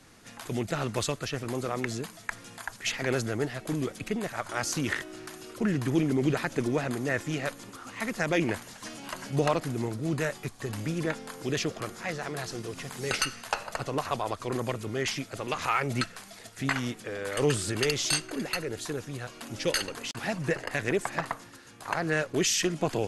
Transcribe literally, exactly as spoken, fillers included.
في منتهى البساطه. شايف المنظر عامل ازاي؟ مفيش حاجه نازله منها، كله كأنك على السيخ. كل الدهون اللي موجوده حتى جواها منها فيها حاجتها باينه. البهارات اللي موجوده، التتبيله، وده شكرا. عايز اعملها سندوتشات ماشي، اطلعها مع مكرونه برده ماشي، اطلعها عندي في رز ماشي، كل حاجه نفسنا فيها ان شاء الله ماشي. وهبدا هغرفها على وش البطاطا.